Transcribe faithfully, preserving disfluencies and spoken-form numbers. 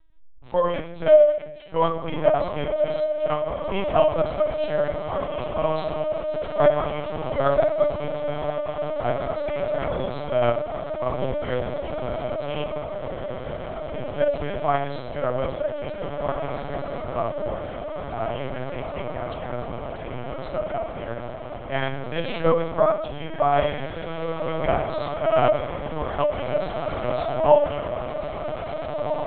For instance, when we have a we help us share our and this show is brought to you by you guys uh, who are helping us.